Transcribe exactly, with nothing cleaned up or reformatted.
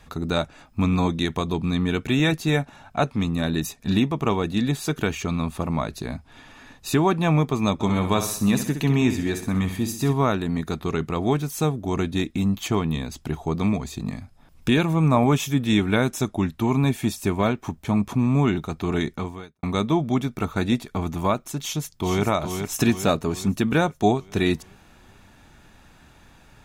когда многие подобные мероприятия отменялись либо проводились в сокращенном формате. Сегодня мы познакомим вас с несколькими известными фестивалями, которые проводятся в городе Инчоне с приходом осени. Первым на очереди является культурный фестиваль Пупёнгпунгмуль, который в этом году будет проходить в двадцать шестой раз, с тридцатого сентября по третьего.